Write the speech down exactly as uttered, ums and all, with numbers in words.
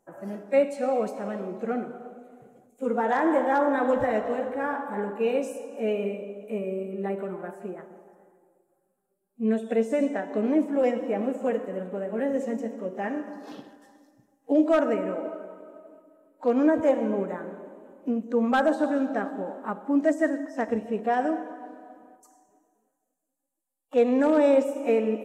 en el pecho o estaba en un trono. Zurbarán le da una vuelta de tuerca a lo que es eh, eh, la iconografía. Nos presenta con una influencia muy fuerte de los bodegones de Sánchez Cotán un cordero con una ternura tumbado sobre un tajo a punto de ser sacrificado, que no es el